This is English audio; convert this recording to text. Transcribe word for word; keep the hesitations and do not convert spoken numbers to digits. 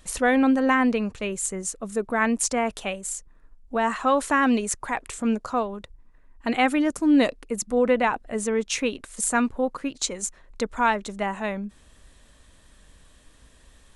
thrown on the landing places of the grand staircase, where whole families crept from the cold, and every little nook is boarded up as a retreat for some poor creatures deprived of their home.